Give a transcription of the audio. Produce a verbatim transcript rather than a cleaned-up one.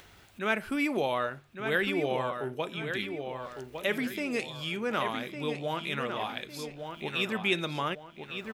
No matter who you are, no where you are, are, or what you do, you are, or what everything you that you and I will want in our lives will either be in the mind, will either